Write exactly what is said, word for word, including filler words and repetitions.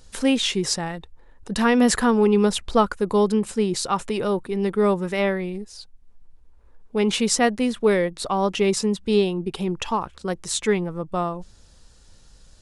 "Fleece," she said, "the time has come when you must pluck the golden fleece off the oak in the grove of Ares." When she said these words, all Jason's being became taut like the string of a bow.